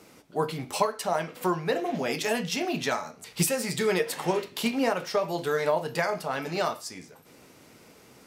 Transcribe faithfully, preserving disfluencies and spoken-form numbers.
working part-time for minimum wage at a Jimmy John's. He says he's doing it to, quote, keep me out of trouble during all the downtime in the off-season.